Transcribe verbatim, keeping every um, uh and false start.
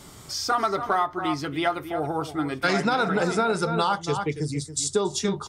some of the properties of the other four horsemen. That he's not. He's not as obnoxious because you still chew